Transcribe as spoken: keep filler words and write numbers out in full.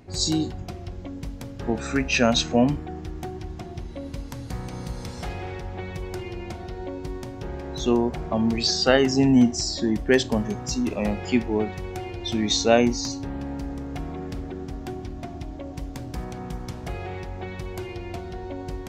C for free transform, so I'm resizing it. So you press Control T on your keyboard to resize.